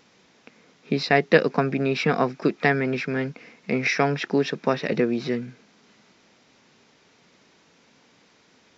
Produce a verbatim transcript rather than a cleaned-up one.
he cited A combination of good time management and strong school support as the reasons